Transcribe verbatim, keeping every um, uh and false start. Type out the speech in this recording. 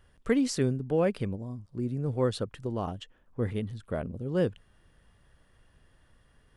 Pretty soon the boy came along, leading the horse up to the lodge where he and his grandmother lived.